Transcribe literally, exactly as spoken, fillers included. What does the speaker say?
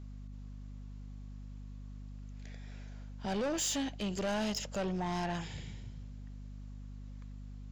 алеша играет в кальмара